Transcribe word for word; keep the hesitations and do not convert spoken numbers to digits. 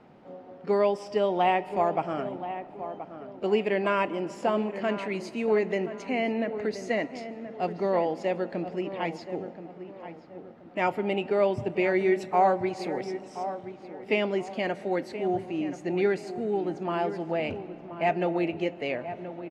Girls still lag far behind. Believe it or not, in some countries, fewer than ten percent of girls ever complete high school. Now, for many girls, the barriers are resources. Families can't afford school fees. The nearest school is miles away. They have no way to get there.